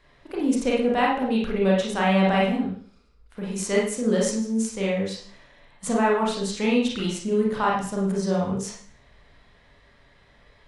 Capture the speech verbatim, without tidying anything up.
Reckon he's taken aback by me pretty much as I am by him, for he sits and listens and stares, as if I were some strange beast newly caught in some of the zones.